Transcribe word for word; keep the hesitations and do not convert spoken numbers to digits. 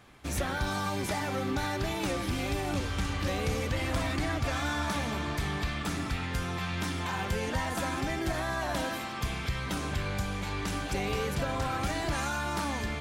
Songs that remind me of you, baby, when you're gone. I realize I'm in love. Days go on.